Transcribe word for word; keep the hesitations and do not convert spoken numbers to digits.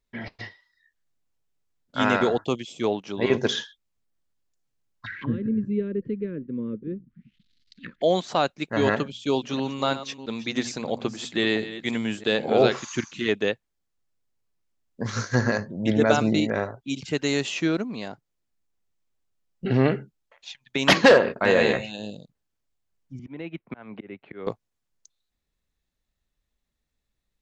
Yine bir Ha, otobüs yolculuğu. hayırdır? Ailemi ziyarete geldim abi. on saatlik Hı bir hı. otobüs yolculuğundan çıktım. Bilirsin otobüsleri günümüzde, özellikle Of. Türkiye'de. Bir de Bilmez ben miyim bir ya? ilçede yaşıyorum ya. Hı hı. Şimdi benim Ay ay ay. eee, İzmir'e gitmem gerekiyor.